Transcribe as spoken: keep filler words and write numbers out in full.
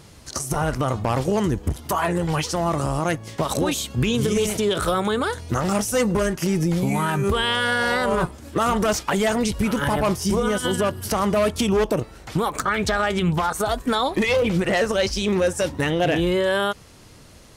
Қыздар бар ғой, брутальный машиналарға қарайды. Бақ, қойш, бейінді местеге қалмай ма? Наңғарсай Бентлиді. Бам! Нағымдаш, аяғым жетпейді, папам сидениясы ұзатып, сағындава кел отыр. Мұна қаншаға дейін басады, нау? Ей, біразға шейін басады, наңғара.